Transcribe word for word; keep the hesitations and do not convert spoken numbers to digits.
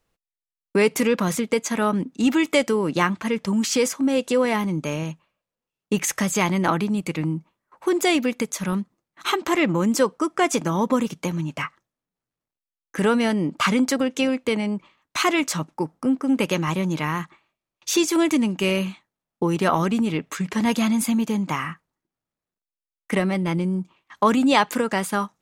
외투를 벗을 때처럼 입을 때도 양팔을 동시에 소매에 끼워야 하는데 익숙하지 않은 어린이들은 혼자 입을 때처럼 한 팔을 먼저 끝까지 넣어버리기 때문이다. 그러면 다른 쪽을 끼울 때는 팔을 접고 끙끙대게 마련이라 시중을 드는 게 오히려 어린이를 불편하게 하는 셈이 된다. 그러면 나는 어린이 앞으로 가서